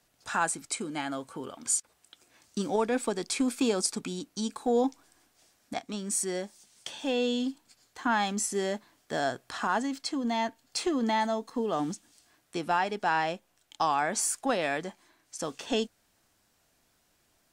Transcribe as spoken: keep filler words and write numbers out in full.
positive two nanocoulombs. In order for the two fields to be equal, that means uh, K times uh, the positive two, na two nanocoulombs divided by R squared. So K